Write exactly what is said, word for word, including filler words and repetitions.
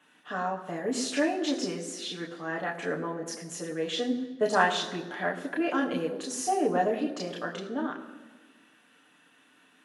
"How very strange it is," she replied after a moment's consideration, "that I should be perfectly unable to say whether he did or did not."